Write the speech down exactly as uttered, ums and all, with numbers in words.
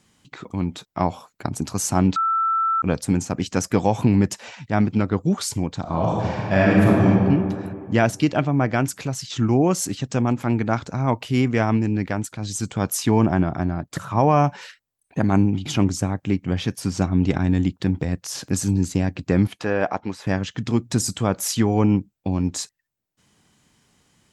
und auch ganz interessant oder zumindest habe ich das gerochen mit ja, mit 'ner Geruchsnote auch, ähm, verbunden. Ja, es geht einfach mal ganz klassisch los. Ich hätte am Anfang gedacht: „Ah, okay, wir haben hier 'ne ganz klassische Situation einer einer Trauer.“ Der Mann, wie schon gesagt, legt Wäsche zusammen, die eine liegt im Bett. Es ist 'ne sehr gedämpfte, atmosphärisch gedrückte Situation und